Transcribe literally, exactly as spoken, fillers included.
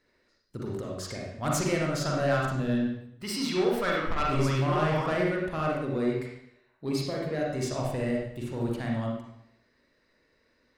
the Bulldogs game. Once again on a Sunday afternoon. This is your favourite part of the week. It's my favourite part of the week. We spoke about this off air before we came on.